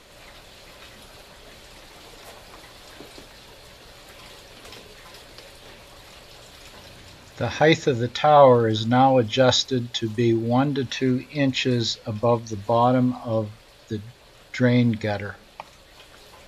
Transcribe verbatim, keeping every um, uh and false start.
The height of the tower is now adjusted to be one to two inches above the bottom of the drain gutter.